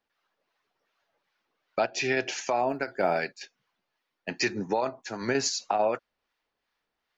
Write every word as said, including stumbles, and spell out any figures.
But she had found a guide, and didn't want to miss out